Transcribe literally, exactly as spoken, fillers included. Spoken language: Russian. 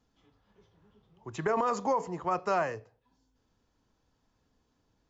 у тебя мозгов не хватит